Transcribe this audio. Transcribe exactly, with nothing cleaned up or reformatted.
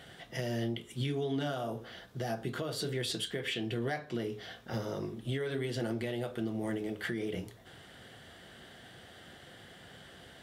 And you will know that because of your subscription directly, um, you're the reason I'm getting up in the morning and creating.